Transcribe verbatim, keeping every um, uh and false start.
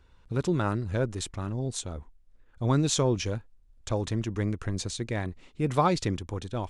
The little man heard this plan also, and when the soldier told him to bring the princess again, he advised him to put it off.